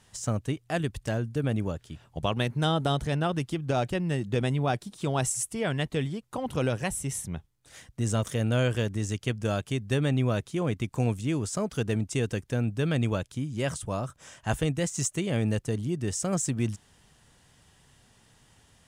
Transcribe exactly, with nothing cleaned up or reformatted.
santé à l'hôpital de Maniwaki. On parle maintenant d'entraîneurs d'équipes de hockey de Maniwaki qui ont assisté à un atelier contre le racisme. Des entraîneurs des équipes de hockey de Maniwaki ont été conviés au Centre d'amitié autochtone de Maniwaki hier soir afin d'assister à un atelier de sensibilisation